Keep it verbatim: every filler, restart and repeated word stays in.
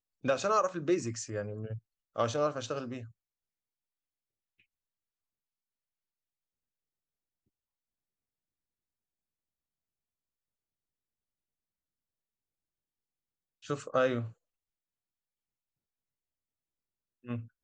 ده عشان اعرف البيزكس يعني، أو عشان اعرف اشتغل بيها. شوف، ايوه. مم.